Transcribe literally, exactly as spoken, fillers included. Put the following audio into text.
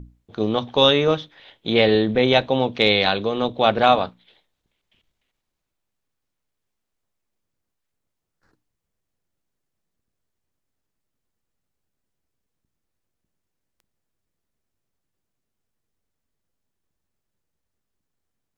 que unos códigos y él veía como que algo no cuadraba.